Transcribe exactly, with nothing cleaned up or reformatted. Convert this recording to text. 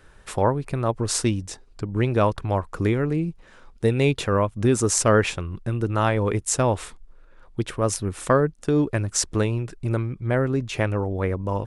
For we can now proceed to bring out more clearly the nature of this assertion and denial itself, which was referred to and explained in a merely general way above.